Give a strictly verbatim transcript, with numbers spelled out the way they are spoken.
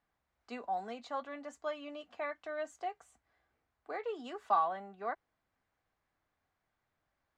Do only children display unique characteristics? Where do you fall in your